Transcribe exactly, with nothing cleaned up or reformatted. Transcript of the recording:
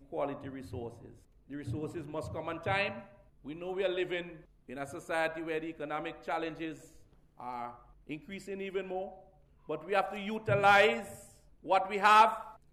quality resources. The resources must come on time. We know we are living in a society where the economic challenges are increasing even more, but we have to utilize what we have